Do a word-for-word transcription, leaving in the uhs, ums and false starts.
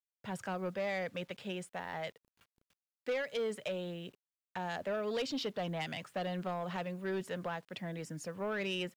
Pascal Robert made the case that there is a uh, there are relationship dynamics that involve having roots in Black fraternities and sororities